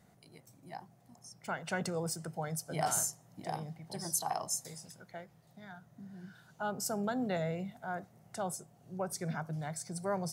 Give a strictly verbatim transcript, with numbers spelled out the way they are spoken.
yeah. That's trying trying to elicit the points, but yes. not yeah. getting in people's different styles. Faces. Okay. Yeah. Mm-hmm. um, so Monday, uh, tell us what's going to happen next, because we're almost